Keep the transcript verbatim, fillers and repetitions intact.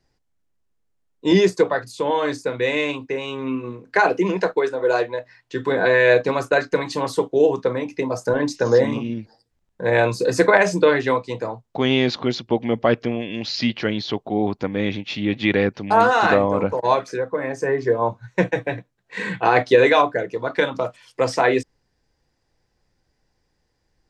Isso, tem o Parque dos Sonhos também, tem... Cara, tem muita coisa, na verdade, né? Tipo, é, tem uma cidade que também chama Socorro também, que tem bastante também. É, você conhece, então, a região aqui, então? Conheço, conheço um pouco. Meu pai tem um, um sítio aí em Socorro também, a gente ia direto, muito ah, da hora. Ah, então top, você já conhece a região. Ah, aqui é legal, cara, que é bacana pra, pra sair.